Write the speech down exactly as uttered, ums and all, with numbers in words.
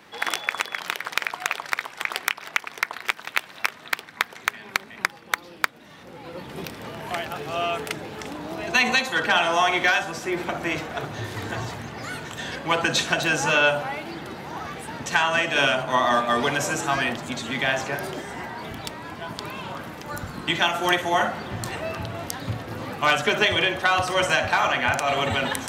All right, uh, thanks, thanks for counting along, you guys. We'll see what the uh, what the judges uh, tallied, uh, or our, our witnesses, how many each of you guys get. You counted forty-four? All right, it's a good thing we didn't crowdsource that counting. I thought it would have been